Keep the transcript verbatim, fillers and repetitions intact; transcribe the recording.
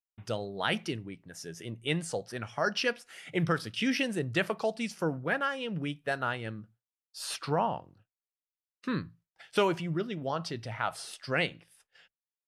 delight in weaknesses, in insults, in hardships, in persecutions, in difficulties. For when I am weak, then I am strong. Hmm. So if you really wanted to have strength,